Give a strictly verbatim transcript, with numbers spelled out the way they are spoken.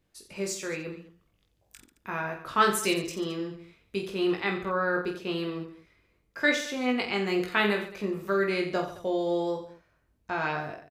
history, uh, Constantine became emperor, became Christian, and then kind of converted the whole uh,